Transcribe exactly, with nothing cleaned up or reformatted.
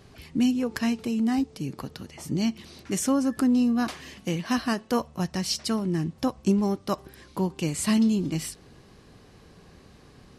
名義を変えていないということですね。で相続人は、えー、母と私長男と妹合計さんにんです。